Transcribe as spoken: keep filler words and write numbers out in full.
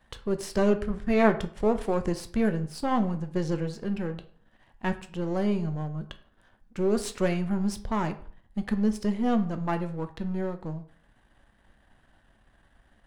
Wouldst thou prepare to pour forth his spirit in song when the visitors entered, after delaying a moment, drew a strain from his pipe, and commenced a hymn that might have worked a miracle.